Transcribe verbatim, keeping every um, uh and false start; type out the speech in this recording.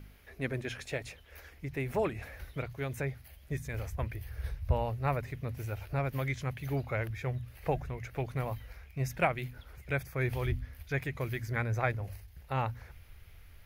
nie będziesz chcieć. I tej woli brakującej nic nie zastąpi. Bo nawet hipnotyzer, nawet magiczna pigułka, jakby się połknął czy połknęła, nie sprawi, wbrew twojej woli, że jakiekolwiek zmiany zajdą. A